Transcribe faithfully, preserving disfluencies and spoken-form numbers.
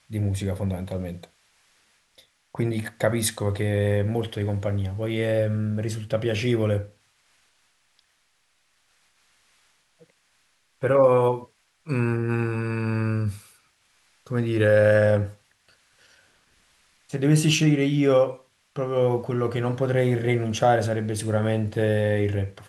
di musica fondamentalmente. Quindi capisco che è molto di compagnia. Poi ehm, risulta piacevole, però, mm, come dire, se dovessi scegliere io, proprio quello che non potrei rinunciare sarebbe sicuramente il rap.